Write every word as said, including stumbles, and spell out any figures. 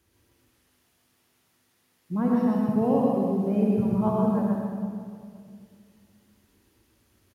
My shampoo is made from coconut.